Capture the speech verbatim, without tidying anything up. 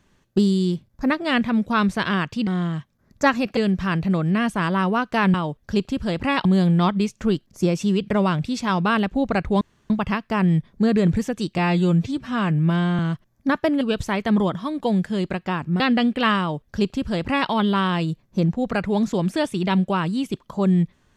ปีพนักงานทำความสะอาดที่มาจากเหตุการณ์ผ่านถนนหน้าศาลาว่าการเอาคลิปที่เผยแพร่เมืองนอร์ทดิสทริกเสียชีวิตระหว่างที่ชาวบ้านและผู้ประท้วงปะทะกันเมื่อเดือนพฤศจิกายนที่ผ่านมานับเป็นเว็บไซต์ตำรวจฮ่องกงเคยประกาศการดังกล่าวคลิปที่เผยแพร่ออนไลน์เห็นผู้ประท้วงสวมเสื้อสีดำกว่ายี่สิบคน